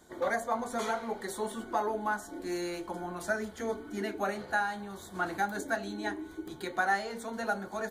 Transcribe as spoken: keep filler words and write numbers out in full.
Ahora vamos a hablar lo que son sus palomas, que como nos ha dicho tiene cuarenta años manejando esta línea y que para él son de las mejores